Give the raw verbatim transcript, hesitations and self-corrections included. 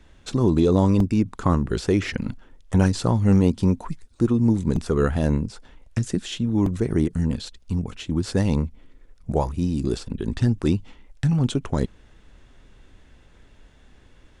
slowly along in deep conversation, and I saw her making quick little movements of her hands, as if she were very earnest in what she was saying, while he listened intently, and once or twice